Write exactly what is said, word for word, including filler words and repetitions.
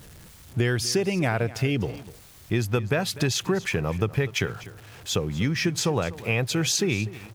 They're sitting at a table is the best description of the picture, so you should select answer C